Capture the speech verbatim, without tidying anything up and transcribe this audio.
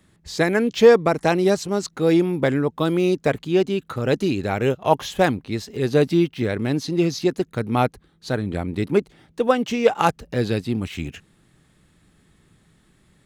سینن چھےٚ برطانیہس منٛز قٲیم بین الاقوٲمی ترقیٲتی خیرٲتی ادارٕ آکسفیم کِس اعزازی چیئرمین سٕنٛدِ حیثیتہٕ خٕدمات سرانجام دِتۍمٕتۍ تہٕ وۄنۍ چھُ یہِ اتھ اعزازی مشیر۔